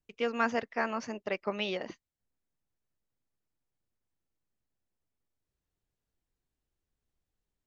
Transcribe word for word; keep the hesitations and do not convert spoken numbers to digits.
sitios más cercanos, entre comillas.